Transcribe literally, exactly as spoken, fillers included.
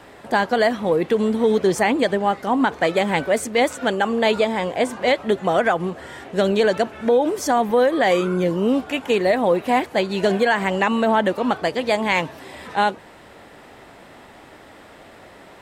Ta có lễ hội Trung thu từ sáng giờ tới qua có mặt tại gian hàng của ét bê ét, mà năm nay gian hàng ét bê ét được mở rộng gần như là gấp bốn so với lại những cái kỳ lễ hội khác, tại vì gần như là hàng năm Mai Hoa đều có mặt tại các gian hàng. À,